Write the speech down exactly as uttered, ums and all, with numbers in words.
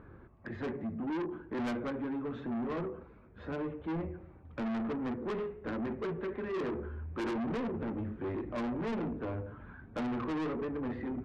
Esa actitud en la cual yo digo, Señor, ¿sabes qué? A lo mejor me cuesta, me cuesta creer, pero aumenta mi fe, aumenta. A lo mejor de repente me siento